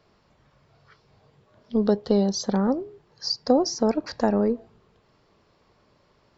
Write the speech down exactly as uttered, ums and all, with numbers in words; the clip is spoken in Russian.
bts run сто сорок второй